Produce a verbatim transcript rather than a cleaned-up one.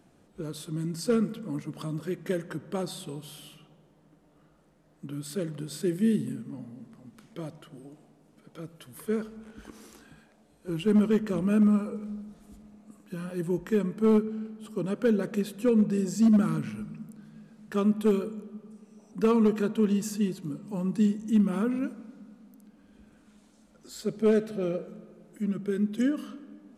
la Semaine Sainte, bon, je prendrai quelques passos de celle de Séville. Bon, on ne peut pas tout, on peut pas tout faire. J'aimerais quand même bien évoquer un peu ce qu'on appelle la question des images. Quand dans le catholicisme on dit image, ça peut être une peinture,